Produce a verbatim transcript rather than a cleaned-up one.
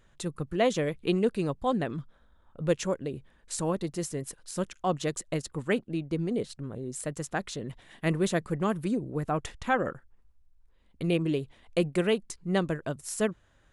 took a pleasure in looking upon them, but shortly saw at a distance such objects as greatly diminished my satisfaction, and which I could not view without terror, namely, a great number of serpents,